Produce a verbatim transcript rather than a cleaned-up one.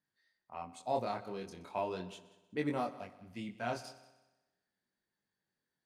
Um, just all the accolades in college, maybe not like the best